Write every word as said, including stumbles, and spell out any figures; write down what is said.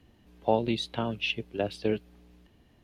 Paulice Township, Leicester.